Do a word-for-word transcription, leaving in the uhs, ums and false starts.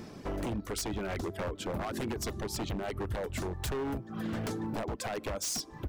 in precision agriculture. I think it's a precision agricultural tool that will take us